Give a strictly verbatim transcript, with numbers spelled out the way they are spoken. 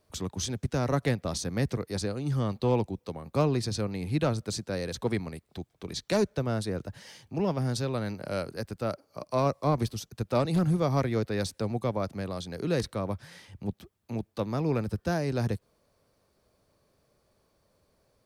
kun sinne pitää rakentaa se metro ja se on ihan tolkuttoman kallis ja se on niin hidas, että sitä ei edes kovin moni tulisi käyttämään sieltä. Mulla on vähän sellainen että tämä aavistus, että tämä on ihan hyvä harjoita ja sitten on mukavaa, että meillä on sinne yleiskaava, mutta, mutta mä luulen, että tämä ei lähde